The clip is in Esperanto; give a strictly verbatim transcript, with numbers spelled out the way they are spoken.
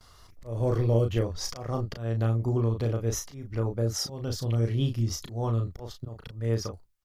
Horloĝo, staranta en angulo de la vestiblo, belsone sonorigis duonon post noktomezo.